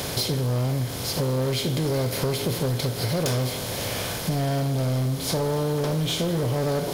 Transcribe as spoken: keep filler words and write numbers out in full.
Suit around, so I should do that first before I took the head off. And um, so let me show you how that